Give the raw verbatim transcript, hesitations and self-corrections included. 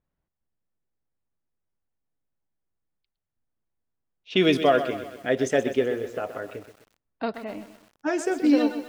She was barking. I just had to get her to stop barking. Okay. Hi, Sophia.